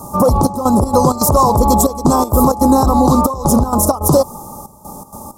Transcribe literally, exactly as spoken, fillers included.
Break the gun handle on your skull, take a jagged knife, and like an animal indulge in non-stop stare.